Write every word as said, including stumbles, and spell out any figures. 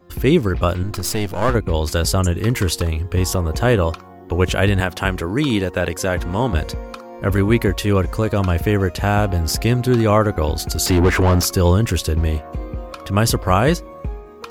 favorite button to save articles that sounded interesting based on the title, but which I didn't have time to read at that exact moment. Every week or two, I'd click on my favorite tab and skim through the articles to see which ones still interested me. To my surprise,